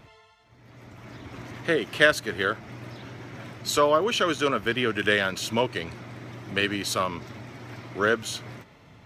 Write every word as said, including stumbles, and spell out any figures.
Hey, Casket here. So I wish I was doing a video today on smoking, maybe some ribs,